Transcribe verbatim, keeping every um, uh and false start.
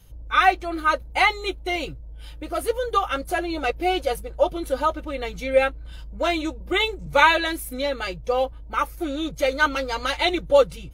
I don't have anything. Because even though I'm telling you my page has been open to help people in Nigeria, when you bring violence near my door, anybody,